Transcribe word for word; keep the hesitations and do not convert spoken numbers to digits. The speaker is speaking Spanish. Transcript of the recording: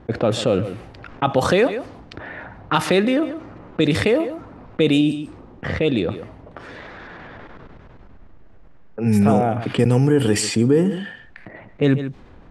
respecto al Sol. Apogeo, afelio, perigeo, perigelio. No, ¿qué nombre recibe? El